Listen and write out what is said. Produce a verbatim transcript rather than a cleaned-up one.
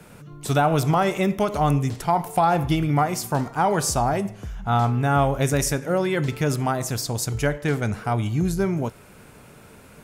So that was my input on the top five gaming mice from our side. Um, now, as I said earlier, because mice are so subjective and how you use them, what